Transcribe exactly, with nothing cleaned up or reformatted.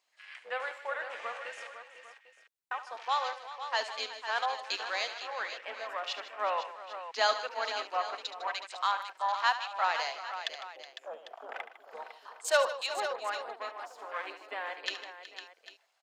The reporter who broke this Council Mueller has impaneled a grand jury in the Russia probe. Del, good morning and welcome to Mornings on Call. Happy Friday. So you were the one who wrote the story that a